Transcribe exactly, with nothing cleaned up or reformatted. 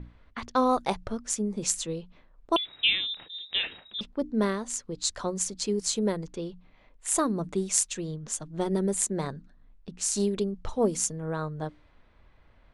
At all epochs in history, what liquid mass which constitutes humanity, some of these streams of venomous men, exuding poison around them.